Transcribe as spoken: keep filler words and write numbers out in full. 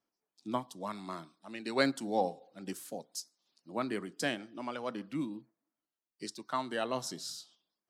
Not one man. I mean, they went to war and they fought. And when they returned, normally what they do is to count their losses.